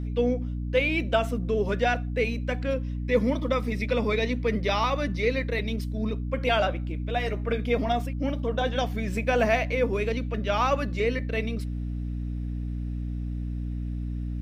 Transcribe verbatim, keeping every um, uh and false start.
ਤੋਂ तेईस दस दो हज़ार तेईस तक ते हुण तुहाडा फिजिकल होएगा जी Punjab jail training school Patiala विखे। पहला ये रोपड़ विखे होना सी, हुण तुहाडा जिहड़ा फिजिकल है ये होएगा जी पंजाब जेल ट्रेनिंग